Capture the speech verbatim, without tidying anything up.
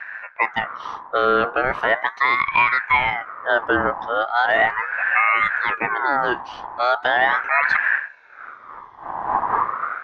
Eh, pero fíjate que ahorita eh, tengo que ir a un femenino. Eh, te agradezco mucho.